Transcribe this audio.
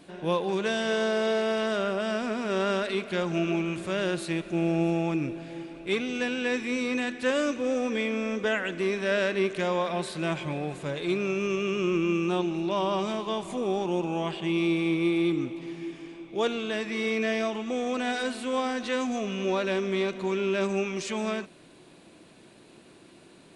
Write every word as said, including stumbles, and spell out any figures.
وأولئك هم الفاسقون إلا الذين تابوا من بعد ذلك وأصلحوا فإن الله غفور رحيم والذين يرمون أزواجهم ولم يكن لهم شهداء